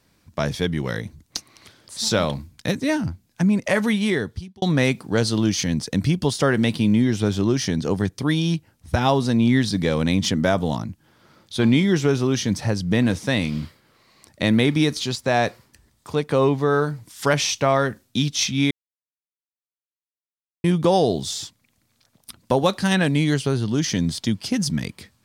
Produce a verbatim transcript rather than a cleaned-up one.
by February. So, it, yeah. I mean, every year people make resolutions, and people started making New Year's resolutions over three thousand years ago in ancient Babylon. So New Year's resolutions has been a thing, and maybe it's just that click over, fresh start each year, new goals. But what kind of New Year's resolutions do kids make?